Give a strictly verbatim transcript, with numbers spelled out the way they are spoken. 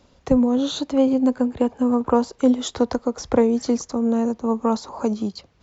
Ты можешь ответить на конкретный вопрос или что-то как с правительством на этот вопрос уходить?